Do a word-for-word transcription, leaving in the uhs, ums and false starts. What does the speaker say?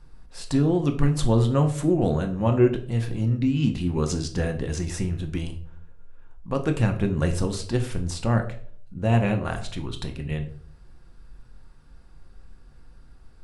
Still the prince was no fool, and wondered if indeed he was as dead as he seemed to be. But the captain lay so stiff and stark that at last he was taken in.